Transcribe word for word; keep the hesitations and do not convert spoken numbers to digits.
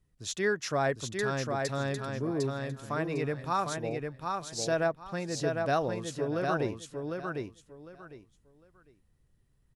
The steer tried from time to time to move, finding it impossible, set up plaintive bellows for liberty.